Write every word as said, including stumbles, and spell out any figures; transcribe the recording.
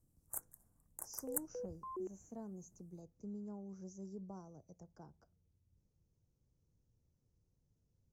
слушай засранности блядь ты меня уже заебала это как